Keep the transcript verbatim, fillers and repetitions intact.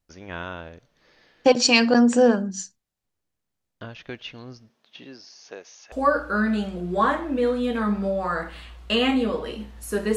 cozinhar. Você tinha quantos anos? Acho que eu tinha uns dezessete. Report earning one million or more annually. So this